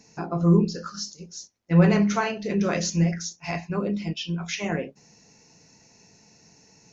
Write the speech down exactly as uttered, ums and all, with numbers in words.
uh, of a room's acoustics, then when I'm trying to enjoy snacks, I have no intention of sharing.